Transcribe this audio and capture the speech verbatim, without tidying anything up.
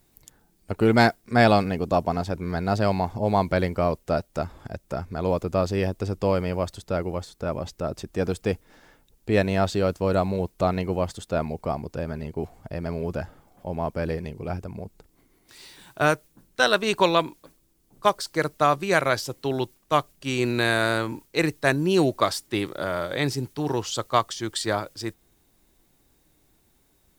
No kyllä me, meillä on niinku tapana se, että me mennään se oma, oman pelin kautta, että, että me luotetaan siihen, että se toimii vastustaja kuin vastustaja vastaan. Sitten tietysti pieniä asioita voidaan muuttaa niinku vastustajan mukaan, mutta ei me, niinku, ei me muuten omaa peliä niinku lähdetä muuttaa. Ää, tällä viikolla kaksi kertaa vieraissa tullut takkiin ää, erittäin niukasti. Ää, ensin Turussa kaksi yksi ja sitten